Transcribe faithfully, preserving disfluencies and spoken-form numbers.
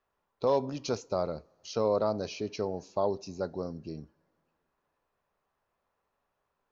"To oblicze stare, przeorane siecią fałd i zagłębień."